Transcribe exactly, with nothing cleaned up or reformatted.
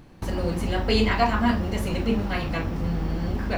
สนุนศิลปินอ่ะก็ทำให้เหมือนแต่ศิลปินมาอย่างกันคือ